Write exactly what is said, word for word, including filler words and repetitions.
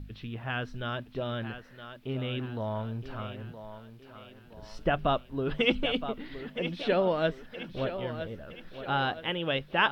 which he has not done has not in, done a long time. Long time. Step up, Louis, and show us what you're made of. Uh, anyway, that